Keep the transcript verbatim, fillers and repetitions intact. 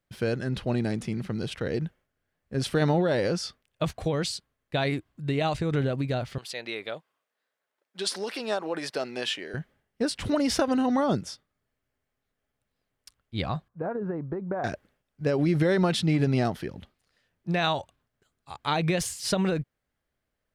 fit in twenty nineteen from this trade is Franmil Reyes. Of course. Guy, the outfielder that we got from San Diego. Just looking at what he's done this year, he has twenty-seven home runs. Yeah. That is a big bat that we very much need in the outfield. Now, I guess some of the